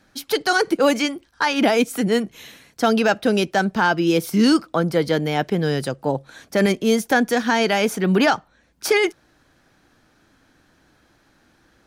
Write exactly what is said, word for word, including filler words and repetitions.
십 초 동안 데워진 하이라이스는 전기밥통에 있던 밥 위에 쓱 얹어져 내 앞에 놓여졌고 저는 인스턴트 하이라이스를 무려 칠